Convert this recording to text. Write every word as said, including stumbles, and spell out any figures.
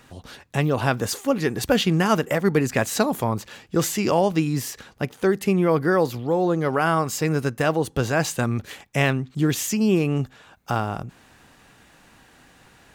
And you'll have this footage, and especially now that everybody's got cell phones, you'll see all these like thirteen-year-old girls rolling around saying that the devil's possessed them, and you're seeing uh,